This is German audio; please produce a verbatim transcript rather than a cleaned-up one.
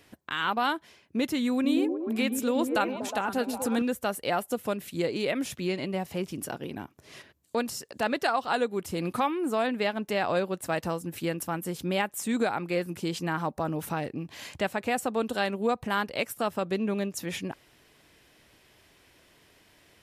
Aber Mitte Juni geht's los, dann startet zumindest das erste von vier E M-Spielen in der Veltins-Arena. Und damit da auch alle gut hinkommen, sollen während der Euro zwanzig vierundzwanzig mehr Züge am Gelsenkirchener Hauptbahnhof halten. Der Verkehrsverbund Rhein-Ruhr plant extra Verbindungen zwischen